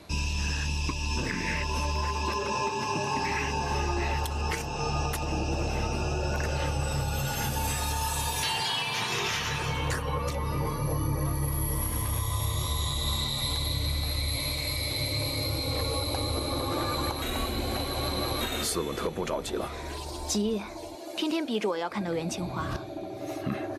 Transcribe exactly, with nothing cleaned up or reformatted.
斯文特不着急了？急，天天逼着我要看到袁清华。嗯，